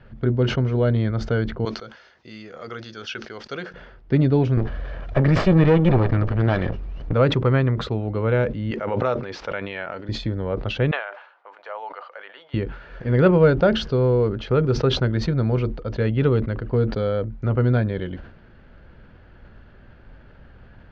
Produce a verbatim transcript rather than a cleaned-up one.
при большом желании наставить кого-то и оградить от ошибки. Во-вторых, ты не должен агрессивно реагировать на напоминания. Давайте упомянем, к слову говоря, и об обратной стороне агрессивного отношения в диалогах о религии. Иногда бывает так, что человек достаточно агрессивно может отреагировать на какое-то напоминание о религии.